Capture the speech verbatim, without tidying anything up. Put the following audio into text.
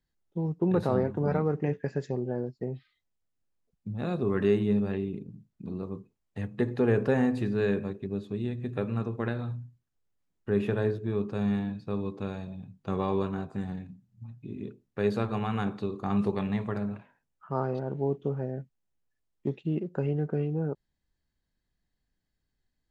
तो तुम ऐसा बताओ यार, मतलब तुम्हारा कोई। वर्क लाइफ कैसा चल रहा है वैसे? मेरा तो बढ़िया ही है भाई। मतलब हेक्टिक तो रहता है चीज़ें, बाकी बस वही है कि करना तो पड़ेगा। प्रेशराइज भी होता है, सब होता है, दबाव बनाते हैं। बाकी पैसा कमाना है तो काम तो करना ही पड़ेगा। हाँ यार वो तो है, क्योंकि कहीं ना कहीं ना